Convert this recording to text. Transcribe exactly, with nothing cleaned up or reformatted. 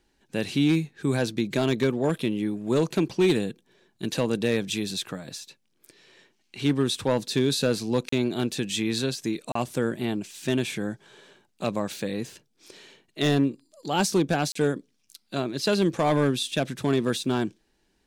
that he who has begun a good work in you will complete it until the day of Jesus Christ. Hebrews twelve two says, looking unto Jesus, the author and finisher of our faith. And lastly, Pastor, um, it says in Proverbs chapter twenty, verse nine,